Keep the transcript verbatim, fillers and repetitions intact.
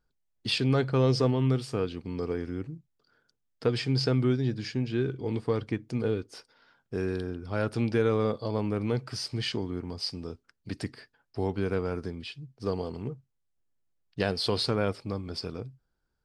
İşinden kalan zamanları sadece bunlara ayırıyorum. Tabii şimdi sen böyle deyince düşünce onu fark ettim. Evet. Ee, hayatımın diğer ala- alanlarından kısmış oluyorum aslında. Bir tık bu hobilere verdiğim için zamanımı. Yani sosyal hayatımdan mesela.